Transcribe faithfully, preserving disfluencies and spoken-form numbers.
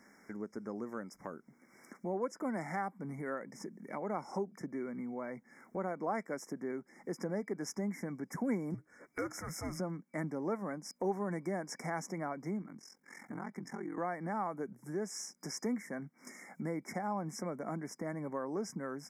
with the deliverance part. Well, what's going to happen here, what I hope to do anyway, what I'd like us to do, is to make a distinction between exorcism and deliverance over and against casting out demons. And I can tell you right now that this distinction may challenge some of the understanding of our listeners